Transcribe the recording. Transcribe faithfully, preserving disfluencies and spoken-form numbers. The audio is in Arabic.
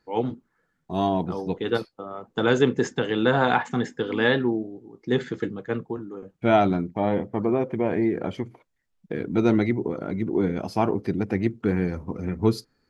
عمر اه او كده، بالظبط. فانت لازم تستغلها احسن استغلال وتلف في المكان كله يعني. فعلا ف... فبدات بقى ايه اشوف، آه، بدل ما اجيب اجيب آه، اسعار اوتيلات، اجيب آه، هوست